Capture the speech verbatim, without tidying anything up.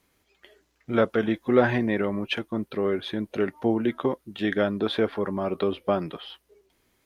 La película generó mucha controversia entre el público, llegándose a formar dos bandos.